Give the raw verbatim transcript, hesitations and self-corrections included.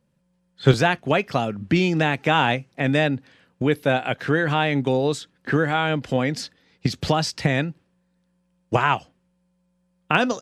So Zach Whitecloud being that guy, and then with a, a career high in goals, career high in points, he's plus ten. Wow. I'm